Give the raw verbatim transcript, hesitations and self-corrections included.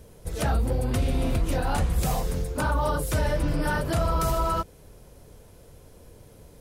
جوونی که حتی محاسن ندار.